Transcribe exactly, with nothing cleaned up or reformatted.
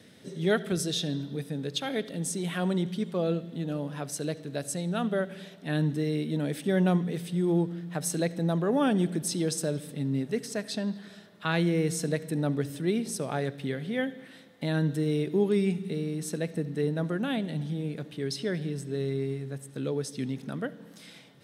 your position within the chart and see how many people, you know, have selected that same number. And uh, you know, if you're num if you have selected number one, you could see yourself in uh, this section. I uh, selected number three, so I appear here. And uh, Uri uh, selected the number nine, and he appears here. He is the that's the lowest unique number.